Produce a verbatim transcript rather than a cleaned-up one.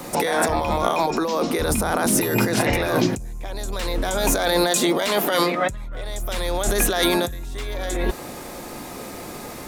Scared on mama, I'ma blow up, get aside, I see her Christian class. Got this money down inside and now she running from me. It ain't funny, once they slide, you know this shit heavy.